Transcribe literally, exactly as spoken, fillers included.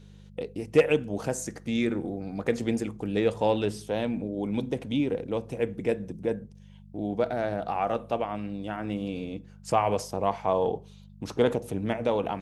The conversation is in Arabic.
تعب وخس كتير وما كانش بينزل الكلية خالص، فاهم؟ والمدة كبيرة اللي هو تعب بجد بجد. وبقى أعراض طبعا يعني صعبة الصراحة. ومشكلة كانت في المعدة والأمعاء.